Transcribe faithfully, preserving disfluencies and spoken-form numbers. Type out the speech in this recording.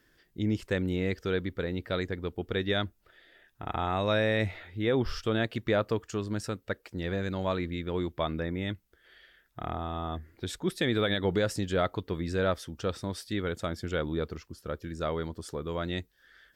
iných tém nie, ktoré by prenikali tak do popredia. Ale je už to nejaký piatok, čo sme sa tak nevenovali vývoju pandémie. A skúste mi to tak nejak objasniť, že ako to vyzerá v súčasnosti. Predsa myslím, že aj ľudia trošku stratili záujem o to sledovanie.